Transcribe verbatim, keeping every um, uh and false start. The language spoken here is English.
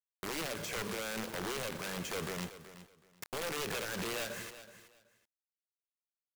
we have children or we have grandchildren, wouldn't it be a good idea